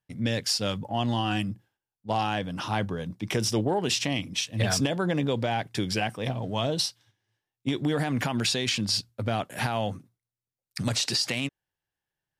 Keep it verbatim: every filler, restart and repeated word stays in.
mix of online, live, and hybrid, because the world has changed and yeah. it's never going to go back to exactly how it was. We were having conversations about how much disdain